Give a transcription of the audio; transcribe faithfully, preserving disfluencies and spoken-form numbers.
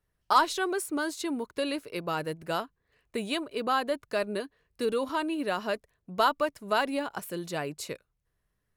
آشرمس منٛز چھِ مُختلف عبادت گاہ تہٕ یِم عبادت کرنہٕ تہٕ روحٲنی راحت باپتھ واریاہ اصل جایہِ چھِ۔